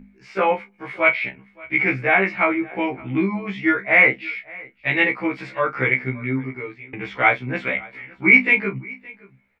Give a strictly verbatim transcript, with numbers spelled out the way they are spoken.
self-reflection, because that is how you, quote, lose your edge. And then it quotes this art critic who knew Boghossian and describes him this way. We think of